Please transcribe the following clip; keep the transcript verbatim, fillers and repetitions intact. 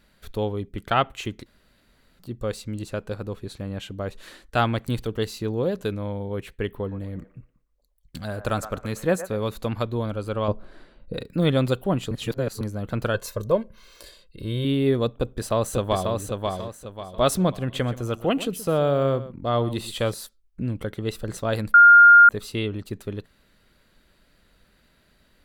фруктовый пикапчик, типа семидесятых годов, если я не ошибаюсь. Там от них только силуэты, но очень прикольные э, транспортные средства. И вот в том году он разорвал, э, ну или он закончил, не знаю, контракт с Фордом. И вот подписался в Audi. Посмотрим, чем это закончится. Audi сейчас, ну, как и весь Volkswagen, все летит в электронику.